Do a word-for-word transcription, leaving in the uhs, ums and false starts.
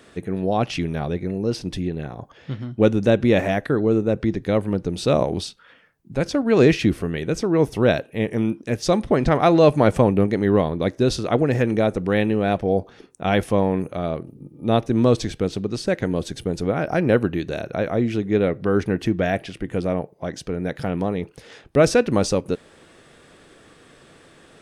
They can watch you now. They can listen to you now. Mm-hmm. Whether that be a hacker, whether that be the government themselves, that's a real issue for me. That's a real threat. And, and at some point in time, I love my phone. Don't get me wrong. Like this is, I went ahead and got the brand new Apple iPhone, uh, not the most expensive, but the second most expensive. I, I never do that. I, I usually get a version or two back just because I don't like spending that kind of money. But I said to myself that